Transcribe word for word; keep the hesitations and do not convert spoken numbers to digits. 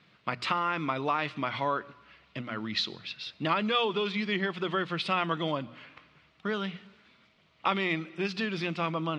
my time, my life, my heart, and my resources. Now, I know those of you that are here for the very first time are going, really? I mean, this dude is going to talk about money.